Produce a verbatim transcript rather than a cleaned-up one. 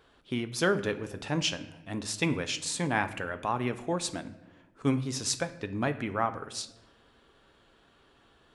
He observed it with attention, and distinguished soon after a body of horsemen, whom he suspected might be robbers.